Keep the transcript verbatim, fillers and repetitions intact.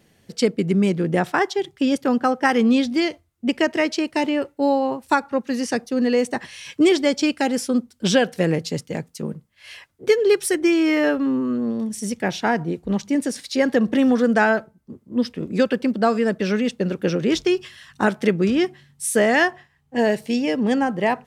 percepe de mediul de afaceri că este o încălcare nici de, de către cei care o fac propriu-zis acțiunile astea, nici de cei care sunt jертвele acestei acțiuni. Din lipsă de, să zic așa, de cunoștință suficientă, în primul rând, dar, nu știu, eu tot timpul dau vina pe juriști, pentru că juriștii ar trebui să fie mâna dreaptă